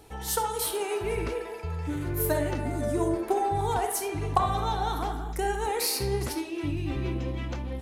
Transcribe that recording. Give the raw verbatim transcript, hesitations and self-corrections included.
霜雪雨奋勇搏击八个世纪。